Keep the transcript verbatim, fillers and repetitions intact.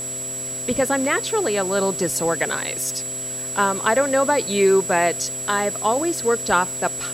because I'm naturally a little disorganized. Um, I don't know about you, but I've always worked off the